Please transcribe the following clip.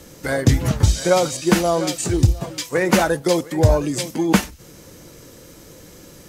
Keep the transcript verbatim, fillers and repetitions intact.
Baby, thugs get lonely too. We ain't gotta go through all these boo